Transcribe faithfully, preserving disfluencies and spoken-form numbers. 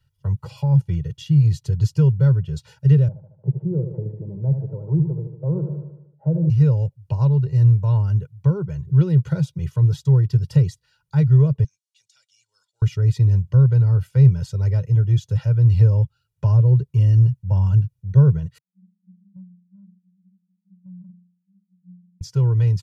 from coffee to cheese to distilled beverages. I did a tequila tasting in Mexico, and recently bourbon. Heaven Hill bottled in bond bourbon really impressed me from the story to the taste. I grew up in Kentucky where horse racing and bourbon are famous, and I got introduced to Heaven Hill bottled in bond bourbon. It still remains